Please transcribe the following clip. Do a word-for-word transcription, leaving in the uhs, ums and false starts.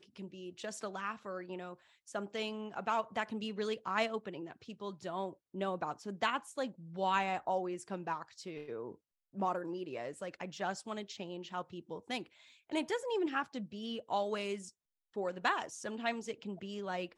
it can be just a laugh or, you know, something about that can be really eye-opening that people don't know about. So that's like why I always come back to modern media is like, I just want to change how people think. And it doesn't even have to be always for the best. Sometimes it can be like,